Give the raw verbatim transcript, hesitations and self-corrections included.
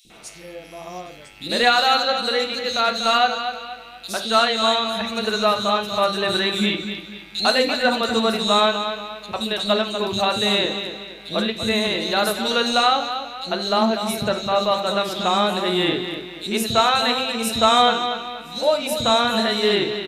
मेरे आला हज़रत बरेली के ताजदार अच्छा इमाम अहमद रज़ा खान फाज़िल बरेलवी अलैहि रहमत व रिज़वान अपने कलम को उठाते हैं और लिखते हैं, या रसूल अल्लाह, अल्लाह की सरताबा कदम शान है ये, इंसान नहीं इंसान वो इंसान है ये।